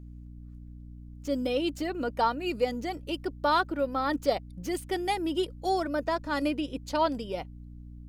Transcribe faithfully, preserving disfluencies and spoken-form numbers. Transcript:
चेन्नई च मकामी व्यंजन इक पाक रोमांच ऐ जिस कन्नै मिगी होर मता खाने दी इच्छा होंदी ऐ।